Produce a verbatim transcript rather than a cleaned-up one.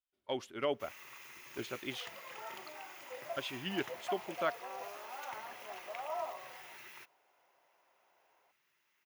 Oost-Europa. Dus dat is, als je hier stopcontact